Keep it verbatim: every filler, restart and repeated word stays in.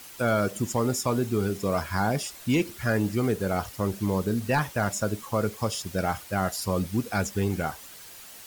طوفان سال دو هزار و هشت یک پنجم درختان که معادل ده درصد کار کاشت درخت در سال بود از بین رفت.